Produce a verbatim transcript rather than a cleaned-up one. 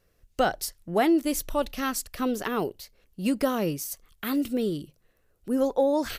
But when this podcast comes out, you guys and me, we will all